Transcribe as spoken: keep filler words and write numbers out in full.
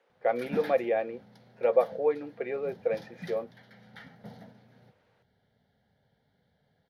Camillo Mariani trabajó en un periodo de transición